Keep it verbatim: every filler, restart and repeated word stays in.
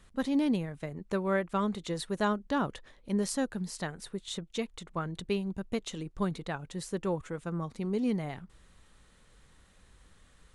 But in any event there were advantages without doubt in the circumstance which subjected one to being perpetually pointed out as the daughter of a multimillionaire.